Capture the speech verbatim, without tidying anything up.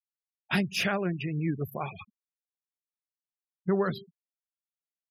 I'm challenging you to follow. In other words,